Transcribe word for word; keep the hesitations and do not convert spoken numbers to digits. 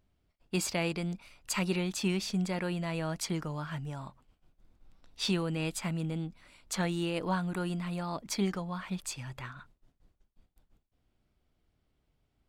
이스라엘은 자기를 지으신 자로 인하여 즐거워하며 시온의 자민은 저희의 왕으로 인하여 즐거워할지어다.